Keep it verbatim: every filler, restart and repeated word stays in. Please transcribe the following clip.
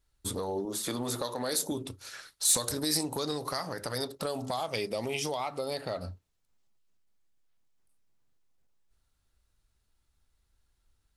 o estilo musical que eu mais escuto. Só que de vez em quando no carro, aí tava indo trampar, velho, dá uma enjoada, né, cara?